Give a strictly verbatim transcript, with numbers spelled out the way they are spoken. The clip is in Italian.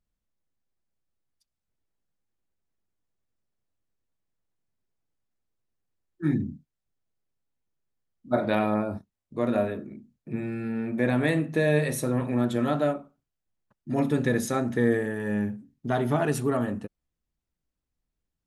Mm. Guarda, guardate, mm, veramente è stata una giornata molto interessante da rifare sicuramente.